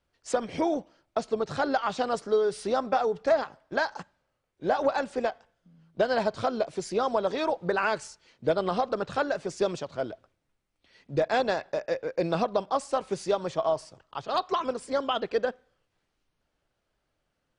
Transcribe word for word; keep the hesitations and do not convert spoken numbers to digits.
سامحوه اصله متخلق عشان اصل الصيام بقى وبتاع. لا لا والف لا، ده انا لا هتخلق في صيام ولا غيره، بالعكس ده انا النهارده متخلق في الصيام مش هتخلق، ده انا النهارده مقصر في الصيام مش هقصر عشان اطلع من الصيام بعد كده